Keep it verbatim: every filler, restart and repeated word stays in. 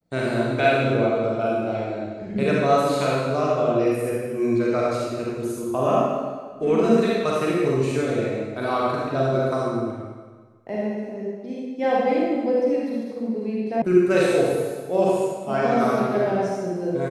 Hı hı, ben de bu arada ben de aynen. Hele bazı şarkılar var Led Zeppelin'in Red Hot Chili Peppers'ın falan. Orada direkt bateri konuşuyor yani. Hani arka planda kalmıyor. Evet evet. Bir, ya benim bu bateri tutkum, bu Whiplash Whiplash of of aynen bana harika. başladı.